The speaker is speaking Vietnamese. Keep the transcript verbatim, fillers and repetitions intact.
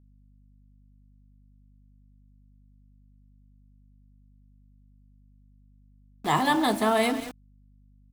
Đã lắm là sao em?